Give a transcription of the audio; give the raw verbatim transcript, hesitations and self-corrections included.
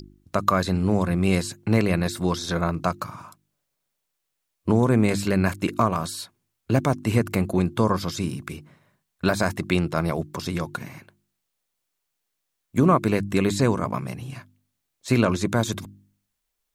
takaisin nuori mies neljännesvuosisadan takaa. Nuori mies lennähti alas, läpätti hetken kuin torsosiipi, läsähti pintaan ja upposi jokeen. Junapiletti oli seuraava menijä. Sillä olisi päässyt